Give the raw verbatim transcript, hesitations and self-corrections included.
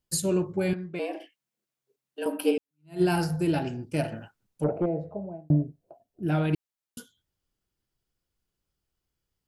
solo pueden ver lo que ilumina el haz de la linterna, porque es como en laberintos